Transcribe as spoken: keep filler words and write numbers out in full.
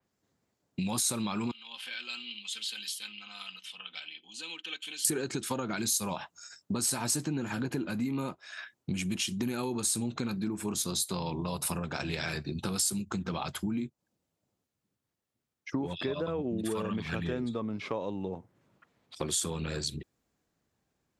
موصل معلومه ان هو فعلا مسلسل يستاهل ان انا نتفرج عليه، وزي ما قلت لك في ناس كتير قالت لي اتفرج عليه الصراحه. بس حسيت ان الحاجات القديمه مش بتشدني قوي، بس ممكن اديله فرصه يا اسطى والله اتفرج عليه عادي. انت بس ممكن تبعتهولي شوف كده ونتفرج ومش عليه. هتندم ان شاء الله. خلصانه يا زميلي.